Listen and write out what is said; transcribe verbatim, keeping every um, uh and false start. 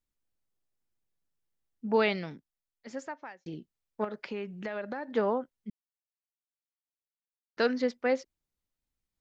Bueno, eso está fácil, porque la verdad yo, entonces pues